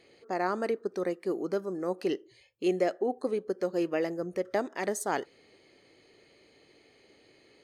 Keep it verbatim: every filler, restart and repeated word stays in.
பராமரிப்பு துறைக்கு உதவும் நோக்கில் இந்த ஊக்குவிப்பு தொகை வழங்கும் திட்டம் அரசால்